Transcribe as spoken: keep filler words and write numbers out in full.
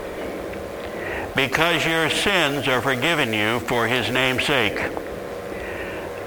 because your sins are forgiven you for his name's sake.